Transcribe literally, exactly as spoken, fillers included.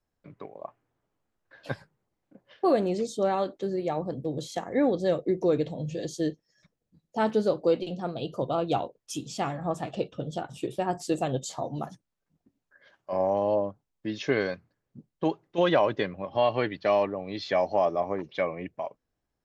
很多了。我以为你是说要就是咬很多下，因为我之前有遇过一个同学是，他就是有规定他每一口都要咬几下，然后才可以吞下去，所以他吃饭就超慢。哦，的确，多多咬一点的话会比较容易消化，然后也比较容易饱。